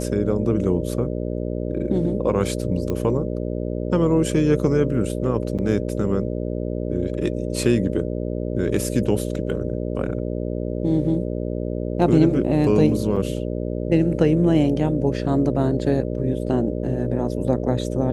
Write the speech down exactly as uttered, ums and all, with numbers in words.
Seylan'da bile olsa Hı hı. e, araştığımızda falan hemen o şeyi yakalayabiliyorsun. Ne yaptın, ne ettin hemen e, e, şey gibi e, eski dost gibi yani bayağı. Hı hı. Ya Öyle benim bir e, bağımız dayı var. benim dayımla yengem boşandı bence bu yüzden e, biraz uzaklaştılar